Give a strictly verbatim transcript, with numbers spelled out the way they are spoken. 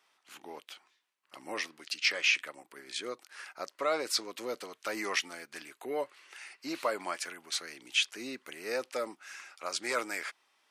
в год, а может быть и чаще, кому повезет, отправиться вот в это вот таежное далеко и поймать рыбу своей мечты, при этом размерных